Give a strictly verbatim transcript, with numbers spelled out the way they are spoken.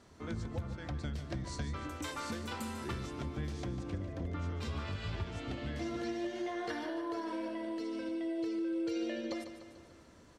It's Washington, D C It's the nation's capital. It's the nation's